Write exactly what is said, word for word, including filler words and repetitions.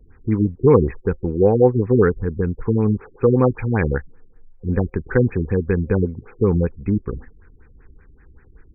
He rejoiced that the walls of earth had been thrown so much higher, and that the trenches had been dug so much deeper.